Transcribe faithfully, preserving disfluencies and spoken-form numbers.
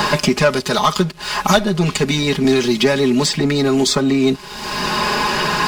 كتابة العقد عدد كبير من الرجال المسلمين المصلين